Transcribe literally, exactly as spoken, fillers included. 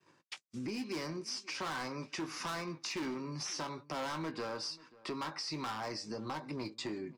Debian's trying to fine-tune some parameters to maximize the magnitude.